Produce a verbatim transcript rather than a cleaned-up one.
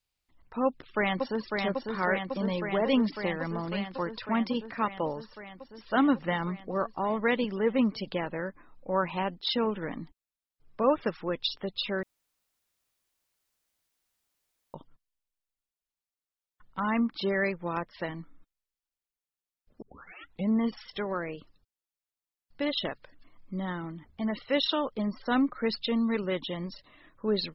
Pope Francis took part in a wedding ceremony for twenty couples. Some of them were already living together or had children, both of which the Church. I'm Jerry Watson. In this story, bishop, noun, an official in some Christian religions who is